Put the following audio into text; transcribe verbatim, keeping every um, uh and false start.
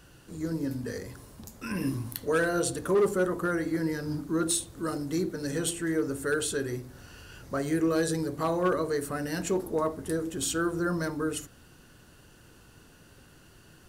Union Day. Whereas Dakota Federal Credit Union roots run deep in the history of the Fair City by utilizing the power of a financial cooperative to serve their members.